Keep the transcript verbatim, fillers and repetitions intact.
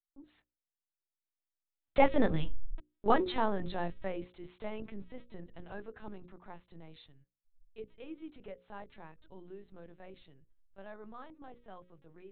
Definitely. One challenge I've faced is staying consistent and overcoming procrastination. It's easy to get sidetracked or lose motivation, but I remind myself of the reason